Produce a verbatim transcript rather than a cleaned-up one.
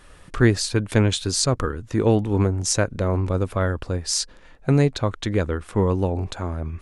The priest had finished his supper. The old woman sat down by the fireplace, and they talked together for a long time.